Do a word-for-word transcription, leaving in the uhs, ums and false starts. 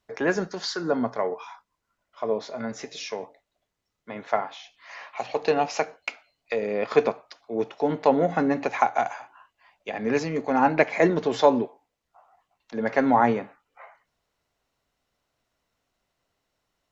لازم تفصل لما تروح. خلاص انا نسيت الشغل، ما ينفعش. هتحط لنفسك آه، خطط وتكون طموح ان انت تحققها. يعني لازم يكون عندك حلم توصل له لمكان معين.